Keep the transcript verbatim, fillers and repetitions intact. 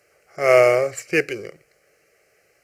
э, степени.